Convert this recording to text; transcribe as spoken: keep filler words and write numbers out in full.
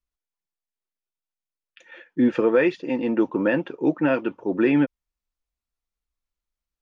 U verwijst in uw document ook naar de problemen